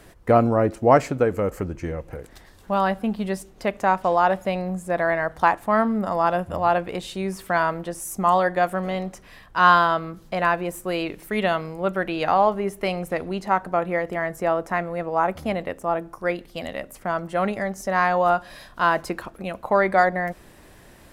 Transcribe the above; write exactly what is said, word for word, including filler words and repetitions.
gun rights. Why should they vote for the G O P? Well, I think you just ticked off a lot of things that are in our platform, a lot of a lot of issues from just smaller government um, and obviously freedom, liberty, all of these things that we talk about here at the R N C all the time. And we have a lot of candidates, a lot of great candidates, from Joni Ernst in Iowa uh, to you know Cory Gardner.